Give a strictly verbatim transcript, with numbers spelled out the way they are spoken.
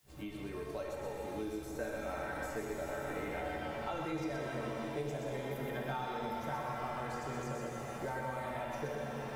Easily replaceable. If you lose a seven iron, six iron, eight iron. Other things, yeah, things that maybe you forget about, you know, travel covers too, so you are going on that trip.